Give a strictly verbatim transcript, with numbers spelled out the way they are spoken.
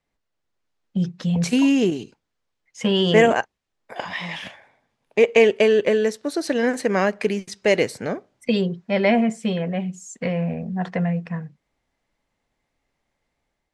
¿Y quién fue? Sí, pero, Sí, a a ver, e el el el esposo de Selena se llamaba Chris Pérez, ¿no? sí, él es, sí, él es eh, norteamericano.